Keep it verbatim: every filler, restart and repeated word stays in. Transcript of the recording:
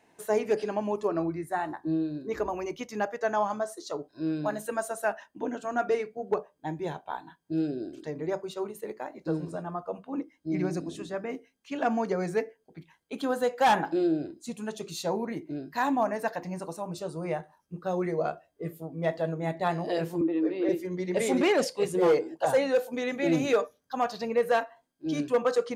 Sasa hivi akina mama wote wanaulizana. Mm. Mimi kama mwenyekiti napita na wahamasisha huko. Mm. Wanasema sasa mbona tunaona bei kubwa? Naambia hapana. Mm. Tutaendelea kuishauri serikali, tutazungumza mm. na makampuni mm. ili waweze kushusha bei, kila mmoja aweze kupika. Ikiwezekana, mm. si tunachokishauri mm. kama wanaweza katengeneza, kwa sababu wameshazoea mkaa ule wa elfu mia tano mia tano, elfu mbili elfu mbili siku hizi. Sasa hiyo elfu mbili hiyo kama watatengeneza mm. kitu ambacho